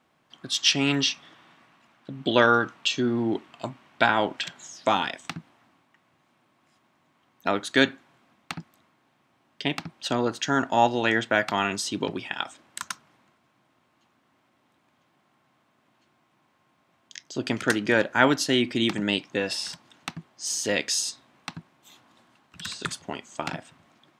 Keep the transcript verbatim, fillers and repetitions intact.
Let's change the blur to about five. That looks good. Okay, so let's turn all the layers back on and see what we have. It's looking pretty good. I would say you could even make this six, six point five.